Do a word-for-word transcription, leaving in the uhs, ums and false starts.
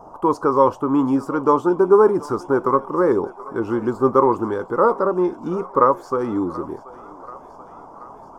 Кто сказал, что министры должны договориться с Network Rail, железнодорожными операторами и профсоюзами?